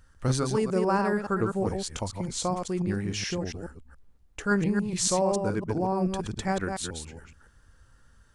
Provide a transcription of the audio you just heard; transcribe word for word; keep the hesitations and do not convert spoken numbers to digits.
Presently the latter heard a voice talking softly near his shoulder. Turning, he saw that it belonged to the tattered soldier.